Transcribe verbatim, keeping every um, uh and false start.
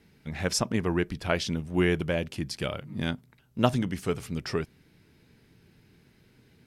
have something of a reputation of where the bad kids go. Yeah, nothing could be further from the truth.